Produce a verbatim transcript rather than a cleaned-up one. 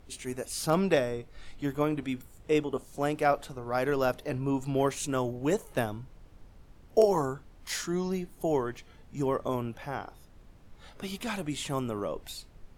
industry that someday you're going to be able to flank out to the right or left and move more snow with them, or truly forge your own path. But you got to be shown the ropes.